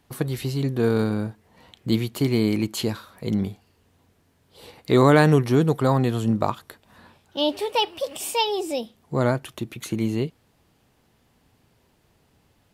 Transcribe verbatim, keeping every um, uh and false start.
Parfois difficile de d'éviter les, les tirs ennemis. Et voilà un autre jeu, donc là on est dans une barque. Et tout est pixelisé. Voilà, tout est pixelisé.